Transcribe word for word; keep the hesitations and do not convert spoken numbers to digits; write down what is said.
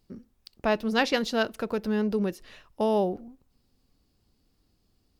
Поэтому, знаешь, я начала в какой-то момент думать, о,